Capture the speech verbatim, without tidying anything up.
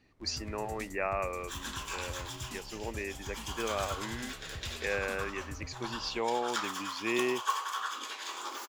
ou sinon il y a, euh, euh, il y a souvent des, des activités dans la rue, euh, il y a des expositions, des musées.